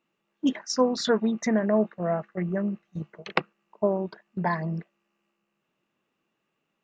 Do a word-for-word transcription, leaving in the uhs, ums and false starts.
He has also written an opera for young people called Bang!